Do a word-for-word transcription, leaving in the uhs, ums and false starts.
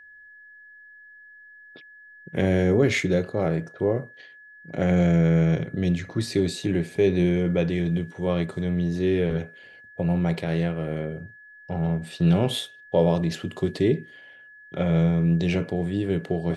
Euh, ouais, je suis d'accord avec toi. Euh, mais du coup, c'est aussi le fait de, bah, de, de pouvoir économiser euh, pendant ma carrière euh, en finance pour avoir des sous de côté, euh, déjà pour vivre et pour